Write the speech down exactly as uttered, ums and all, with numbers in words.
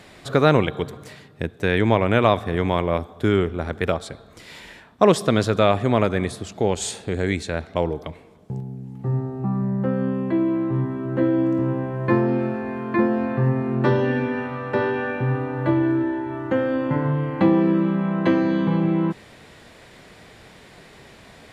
ka tänulikud, et Jumal on elav ja Jumala töö läheb edasi. Alustame seda jumalateenistust koos ühe ühise lauluga.